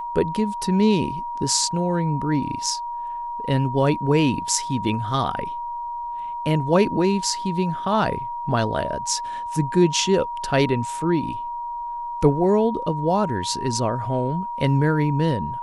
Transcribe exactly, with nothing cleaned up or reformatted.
but give to me the snoring breeze, and white waves heaving high. And white waves heaving high, my lads, the good ship tight and free. The world of waters is our home, and merry men